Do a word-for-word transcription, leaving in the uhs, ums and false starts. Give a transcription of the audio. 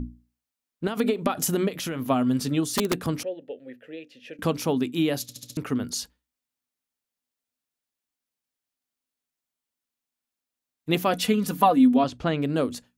Navigate back to the mixer environment and you'll see the controller button we've created should control the E S C increments. And if I change the value whilst playing a note,